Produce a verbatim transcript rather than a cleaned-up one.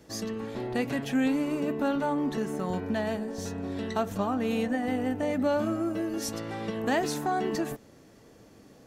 Take a trip along to Thorpeness, a folly there they boast. There's fun to